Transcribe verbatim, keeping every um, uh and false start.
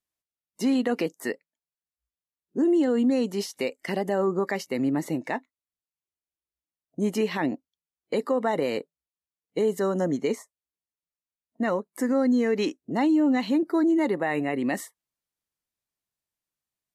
G ロケッツ。海をイメージして体を動かしてみませんか？にじはん、エコバレー。映像のみです。なお、都合により内容が変更になる場合があります。